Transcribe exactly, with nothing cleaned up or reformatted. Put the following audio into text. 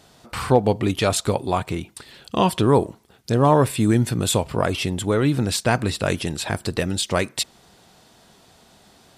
Probably just got lucky. After all, there are a few infamous operations where even established agents have to demonstrate